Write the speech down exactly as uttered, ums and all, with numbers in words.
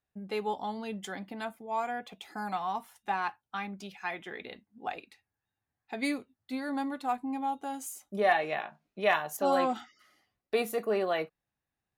they will only drink enough water to turn off that I'm dehydrated light. Have you, do you remember talking about this? Yeah, yeah. Yeah. So oh. like, basically like